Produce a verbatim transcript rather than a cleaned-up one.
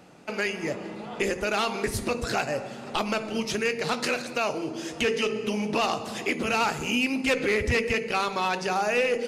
नहीं है, एहतराम निस्बत का है। अब मैं पूछने का हक रखता हूं कि जो दुम्बा इब्राहिम के बेटे के काम आ जाए